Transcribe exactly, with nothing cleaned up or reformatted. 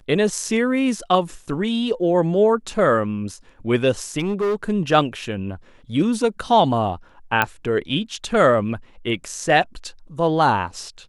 in a series of three or more terms with a single conjunction, use a comma after each term except the last.